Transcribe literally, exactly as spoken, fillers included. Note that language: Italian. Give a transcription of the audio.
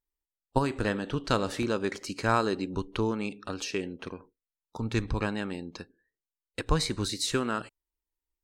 Poi preme tutta la fila verticale di bottoni al centro, contemporaneamente, e poi si posiziona